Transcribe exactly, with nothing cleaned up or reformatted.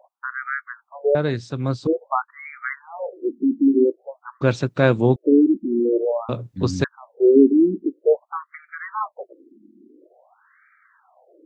यार इस समय सो कर सकता है वो उससे